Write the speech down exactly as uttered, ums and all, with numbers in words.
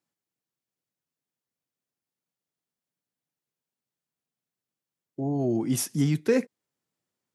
Uh, y s y ustedes